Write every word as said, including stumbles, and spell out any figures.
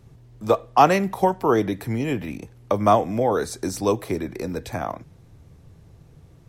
The unincorporated community of Mount Morris is located in the town.